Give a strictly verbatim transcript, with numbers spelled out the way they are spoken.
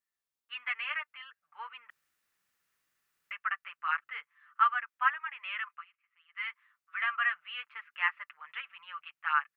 இந்த நேரத்தில் கோவிந்தா திரைப்படத்தை பார்த்து அவர் பல மணி நேரம் பயிற்சி செய்து விளம்பர வி எச் எஸ் கேசட் ஒன்றை விநியோகித்தார்.